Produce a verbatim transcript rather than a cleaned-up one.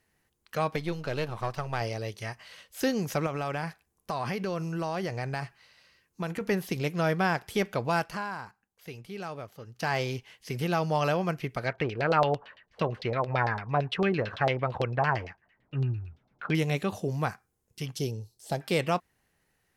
ก็ไปยุ่งกับเรื่องของเขาทำไมอะไรอย่างเงี้ยซึ่งสำหรับเรานะต่อให้โดนล้ออย่างนั้นนะมันก็เป็นสิ่งเล็กน้อยมากเทียบกับว่าถ้าสิ่งที่เราแบบสนใจสิ่งที่เรามองแล้วว่ามันผิดปกติแล้วเราส่งเสียงออกมามันช่วยเหลือใครบางคนได้อ่ะอืมคือยังไงก็คุ้มอ่ะจริงๆสังเกตรอบ